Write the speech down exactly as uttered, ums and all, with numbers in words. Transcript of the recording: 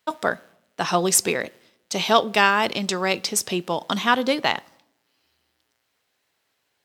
helper, the Holy Spirit, to help guide and direct his people on how to do that.